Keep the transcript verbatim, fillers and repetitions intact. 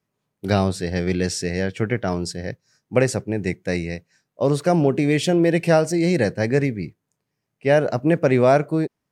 گاؤں سے ہے، ولیج سے ہے یا چھوٹے ٹاؤن سے ہے، بڑے سپنے دیکھتا ہی ہے، اور اس کا موٹیویشن میرے خیال سے یہی رہتا ہے، غریبی، کہ یار اپنے پریوار کو